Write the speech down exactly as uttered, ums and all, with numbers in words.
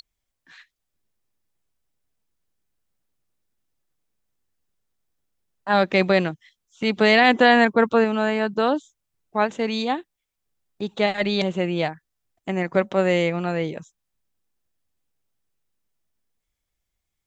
Ah, ok, bueno. Si pudieran entrar en el cuerpo de uno de ellos dos, ¿cuál sería y qué haría ese día en el cuerpo de uno de ellos?